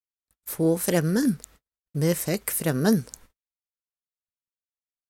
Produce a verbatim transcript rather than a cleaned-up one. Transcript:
Få fremmen med fikk fremmen.